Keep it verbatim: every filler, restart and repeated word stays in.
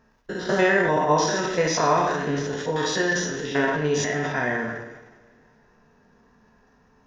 The player will also face off against the forces of the Japanese Empire.